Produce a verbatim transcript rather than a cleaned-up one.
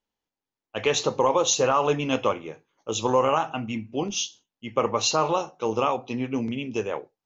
Aquesta prova serà eliminatòria, es valorarà amb vint punts i per passar-la caldrà obtenir-ne un mínim de deu.